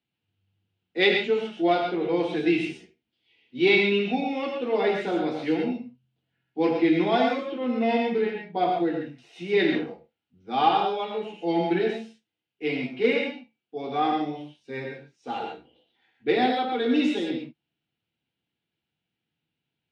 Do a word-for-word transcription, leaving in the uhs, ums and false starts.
Hechos cuatro doce dice, y en ningún otro hay salvación, porque no hay otro nombre bajo el cielo dado a los hombres en que podamos ser salvos. Vean la premisa.